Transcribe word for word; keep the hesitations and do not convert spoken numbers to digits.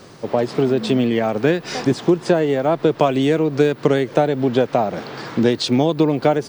paisprezece miliarde. Discuția era pe palierul de proiectare bugetară. Deci modul în care